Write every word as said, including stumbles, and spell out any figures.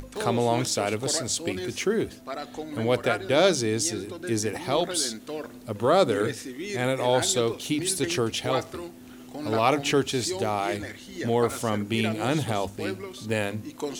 come alongside of us and speak the truth. And what that does is, is it helps a brother, and it also keeps the church healthy. A lot of churches die more from being unhealthy than